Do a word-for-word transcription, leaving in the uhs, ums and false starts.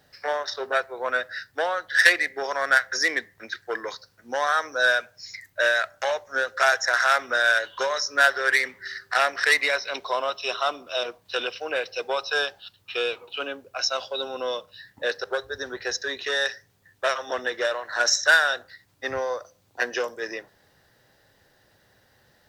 ما صحبت بکنه. ما خیلی بحران عظیمی داریم تو پلخت. ما هم آب قطع، هم گاز نداریم، هم خیلی از امکاناتی، هم تلفن ارتباط که بتونیم اصلا خودمون رو ارتباط بدیم به کسایی که برای ما نگران هستن، اینو انجام بدیم.